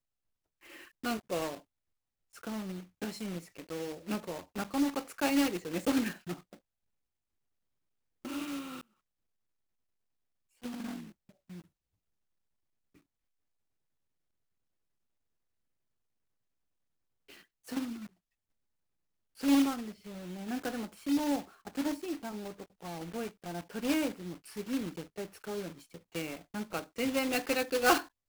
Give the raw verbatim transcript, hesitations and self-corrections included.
なんか使うらしいんですけど、なんかなかなか使えないですよね、そんなの。そうなんです。うんそうなんそうなんですよね。なんかでも私も新しい単語とか覚えたら、とりあえずもう次に絶対使うようにしてて、なんか全然脈絡が